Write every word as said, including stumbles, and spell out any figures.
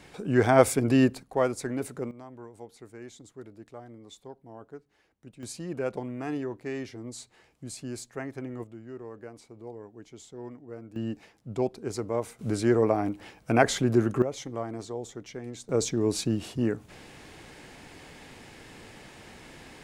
You have indeed quite a significant number of observations with a decline in the stock market, but you see that on many occasions you see a strengthening of the euro against the dollar, which is shown when the dot is above the zero line. And actually the regression line has also changed, as you will see here.